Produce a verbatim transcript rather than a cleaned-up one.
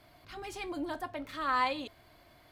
ถ้าไม่ใช่มึงแล้วจะเป็นใคร